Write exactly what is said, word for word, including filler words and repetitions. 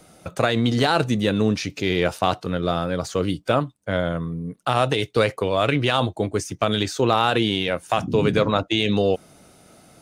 tra i miliardi di annunci che ha fatto nella, nella sua vita, ehm, ha detto, ecco, arriviamo con questi pannelli solari, ha fatto vedere una demo